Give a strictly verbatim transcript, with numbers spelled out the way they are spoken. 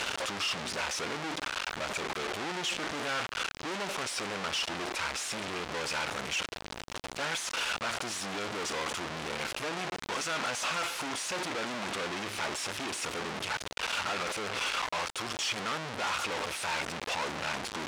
تو شانزده ساله بود و طبق قولش به پدر بلافاصله مشغول تحصیل بازرگانی شد. درس وقت زیادی از آرتور می‌گرفت ولی بازم از هر فرصتی برای مطالعه فلسفی استفاده می‌کرد. البته آرتور چنان به اخلاق فردی پایبند بود